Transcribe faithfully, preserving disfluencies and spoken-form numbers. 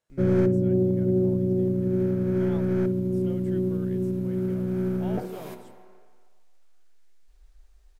So you gotta call these damn things. Now, Snow Trooper is the way to go. Also,